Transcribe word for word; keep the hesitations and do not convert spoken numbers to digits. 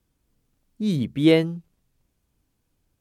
一边